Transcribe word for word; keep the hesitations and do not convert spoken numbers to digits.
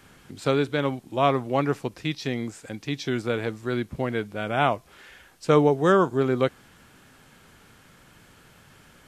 So there's been a lot of wonderful teachings and teachers that have really pointed that out. So what we're really looking